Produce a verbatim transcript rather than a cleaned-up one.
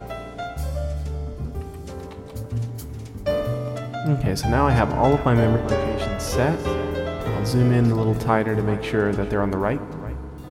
Okay, so now I have all of my memory locations set. I'll zoom in a little tighter to make sure that they're on the right